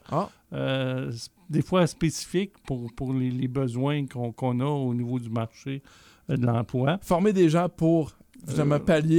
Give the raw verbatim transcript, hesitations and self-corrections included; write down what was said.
Ah. Euh, des fois spécifiques pour, pour les, les besoins qu'on, qu'on a au niveau du marché euh, de l'emploi. Former des gens pour... Jamais pallier